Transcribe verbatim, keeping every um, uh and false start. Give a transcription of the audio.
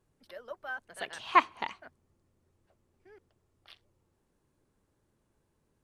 It's like, ha ha.